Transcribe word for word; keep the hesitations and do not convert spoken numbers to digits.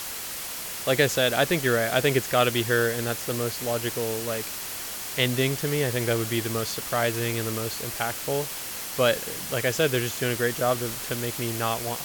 like I said, I think you're right. I think it's got to be her, and that's the most logical, like, ending to me. I think that would be the most surprising and the most impactful. But like I said, they're just doing a great job to, to make me not want